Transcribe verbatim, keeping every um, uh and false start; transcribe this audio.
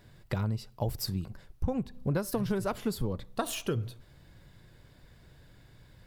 gar nicht aufzuwiegen. Punkt. Und das ist doch ein schönes Abschlusswort. Das stimmt.